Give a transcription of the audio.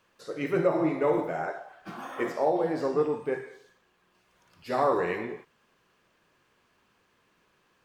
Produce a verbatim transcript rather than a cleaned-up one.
So even though we know that, it's always a little bit jarring